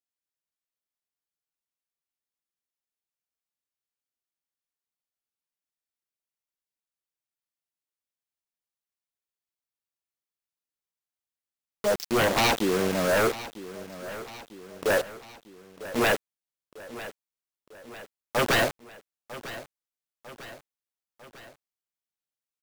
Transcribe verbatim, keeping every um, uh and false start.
We're in hockey arena, right? Yeah. Yeah. Okay. Okay. Okay. Okay.